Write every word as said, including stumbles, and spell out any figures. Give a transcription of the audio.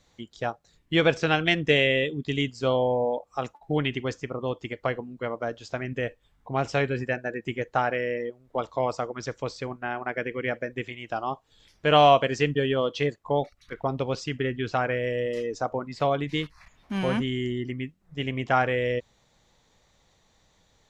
Picchia. Io personalmente utilizzo alcuni di questi prodotti che poi comunque, vabbè, giustamente come al solito si tende ad etichettare un qualcosa come se fosse un- una categoria ben definita, no? Però per esempio io cerco per quanto possibile di usare saponi solidi o Mm. di, limi- di limitare